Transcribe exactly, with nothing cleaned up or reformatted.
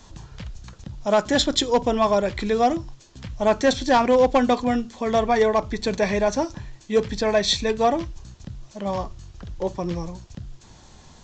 र त्यसपछि ओपनमा गएर क्लिक गरौँ र त्यसपछि हाम्रो ओपन डकुमेन्ट फोल्डरमा एउटा पिक्चर देखाइरहेछ यो पिक्चरलाई सिलेक्ट गरौँ र ओपन गरौँ